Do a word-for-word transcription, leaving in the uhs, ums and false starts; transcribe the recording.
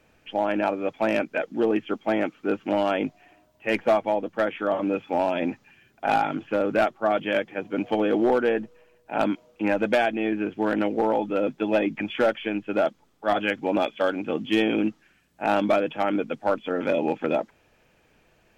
line out of the plant that really supplants this line, takes off all the pressure on this line. Um, so that project has been fully awarded. Um, you know, the bad news is we're in a world of delayed construction, so that project will not start until June, um, by the time that the parts are available for that.